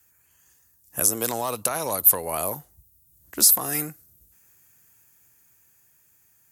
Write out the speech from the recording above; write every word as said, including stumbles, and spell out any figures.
Hasn't been a lot of dialogue for a while. Just fine.